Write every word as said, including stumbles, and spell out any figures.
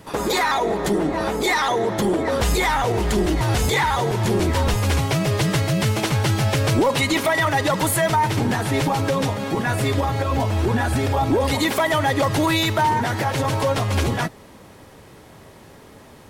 Yautu, yautu, yautu, yautu. Ukijifanya unajua kusema, unazibwa mdomo, unazibwa mdomo, unazibwa mdomo. Ukijifanya unajua kuiba, unakatwa mkono, una